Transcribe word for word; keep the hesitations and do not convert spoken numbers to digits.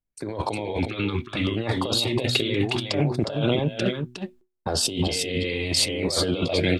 como, como comprando pequeñas cositas que le gustan realmente. Así que sí, igual totalmente